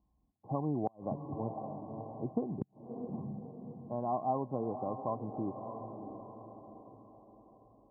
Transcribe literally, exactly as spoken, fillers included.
Tell me why that's pointless. It shouldn't be. And I'll, I will tell you this. I was talking to